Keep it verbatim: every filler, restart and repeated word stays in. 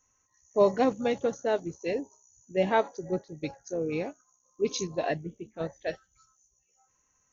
For governmental services, they have to go to Victoria, which is a difficult task.